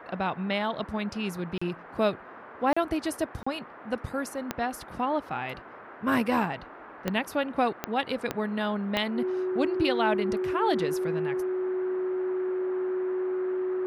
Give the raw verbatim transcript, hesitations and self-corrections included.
about male appointees would be, quote, why don't they just appoint the person best qualified? My God. The next one, quote, what if it were known men wouldn't be allowed into colleges for the next